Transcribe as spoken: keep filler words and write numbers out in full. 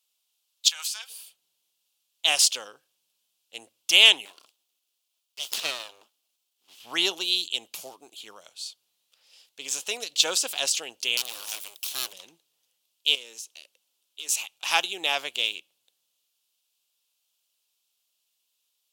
Joseph, Esther, and Daniel become really important heroes. Because the thing that Joseph, Esther, and Daniel have in common is, is how do you navigate